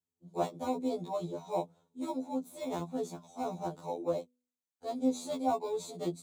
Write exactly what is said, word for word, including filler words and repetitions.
管道变多以后，用户自然会想换换口味，跟着市调公司的